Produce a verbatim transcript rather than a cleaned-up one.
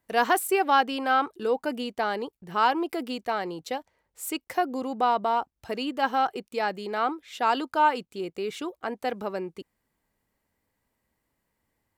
रहस्यवादीनां लोकगीतानि, धार्मिकगीतानि च सिक्ख गुरुबाबा फरीदः इत्यादीनां शालूका इत्येतेषु अन्तर्भवन्ति।